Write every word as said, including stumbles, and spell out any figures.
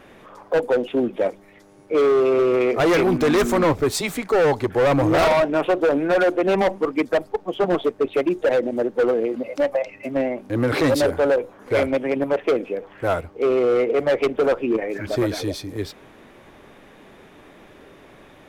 o consultas. Eh, ¿Hay algún eh, teléfono específico que podamos no, dar? No, nosotros no lo tenemos porque tampoco somos especialistas en, emercolo- en, en, en, emergencia. En, emercolo- claro. en, en emergencias. Claro. Eh, emergentología era la sí, palabra. Sí, sí, es.